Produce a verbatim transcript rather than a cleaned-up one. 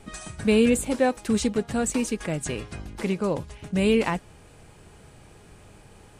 매일 새벽 두 시부터 세 시까지, 그리고 매일 아침